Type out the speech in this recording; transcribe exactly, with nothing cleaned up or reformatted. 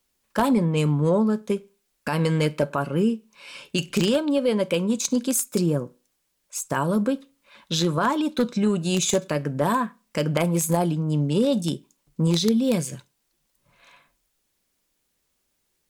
каменные молоты, каменные топоры и кремниевые наконечники стрел. Стало быть, живали тут люди еще тогда, когда не знали ни меди, ни железа.